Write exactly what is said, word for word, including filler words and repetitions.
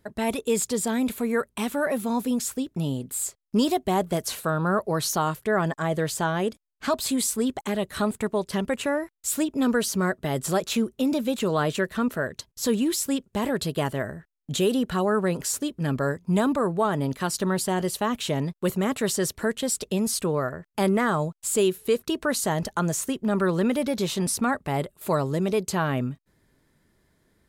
Our bed is designed for your ever-evolving sleep needs. Need a bed that's firmer or softer on either side? Helps you sleep at a comfortable temperature? Sleep Number Smart Beds let you individualize your comfort, so you sleep better together. J D Power ranks Sleep Number number one in customer satisfaction with mattresses purchased in-store. And now, save fifty percent on the Sleep Number Limited Edition Smart Bed for a limited time.